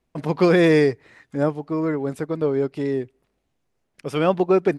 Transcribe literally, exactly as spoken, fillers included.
Un poco de, me da un poco de vergüenza cuando veo que, o sea, me da un poco de, pen-